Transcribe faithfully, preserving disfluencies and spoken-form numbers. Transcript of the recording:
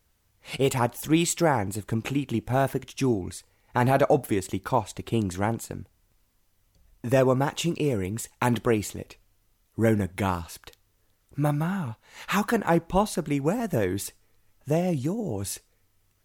It had three strands of completely perfect jewels, and had obviously cost a king's ransom. There were matching earrings and bracelet. Rona gasped. "Mamma, how can I possibly wear those? They're yours."